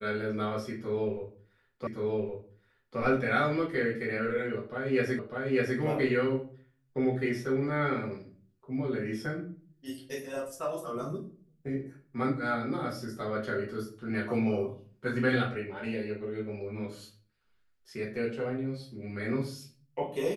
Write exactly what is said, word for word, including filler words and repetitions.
Él andaba así todo, todo, todo alterado, ¿no? Que quería ver a mi papá y así, papá, y así como que Claro. yo, como que hice una, ¿cómo le dicen? ¿Y de qué edad estamos hablando? Eh, man- ah, no, así estaba chavito, es- tenía Ah, como, claro. pues iba en la primaria, yo creo que como unos siete, ocho años, o menos. Ok.